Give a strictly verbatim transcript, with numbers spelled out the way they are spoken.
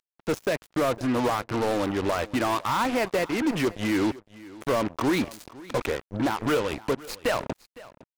the sex, drugs, and the rock and roll in your life. You know, I had that image of you from Grease. Okay, not really, but still.